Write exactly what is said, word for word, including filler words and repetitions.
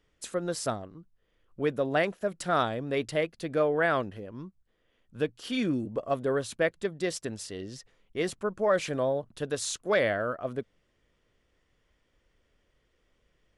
from the sun, with the length of time they take to go round him, the cube of the respective distances is proportional to the square of the